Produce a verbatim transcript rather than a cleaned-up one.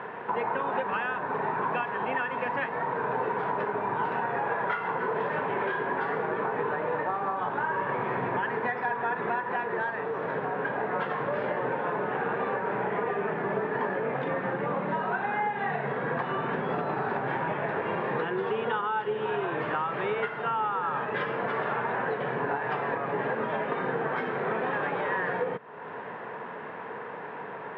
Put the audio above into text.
देखता हूँ कि भाया उनका नल्ली नारी कैसा है। पानी चेक कर, पानी बात क्या विचार है। नल्ली नारी जावेद का